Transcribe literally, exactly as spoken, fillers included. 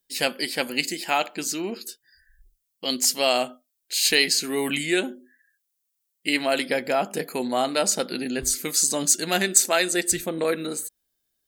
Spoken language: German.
Ich habe ich hab richtig hart gesucht. Und zwar Chase Roullier, ehemaliger Guard der Commanders, hat in den letzten fünf Saisons immerhin zweiundsechzig von neunundsechzig